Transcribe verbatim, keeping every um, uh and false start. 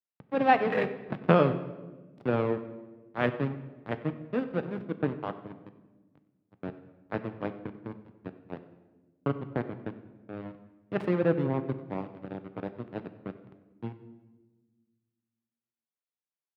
What about you? So, so I think I think here's the here's the thing about this. I think like this is just like first and second thing. Um, yeah, say whatever you want to talk or whatever, but I think as a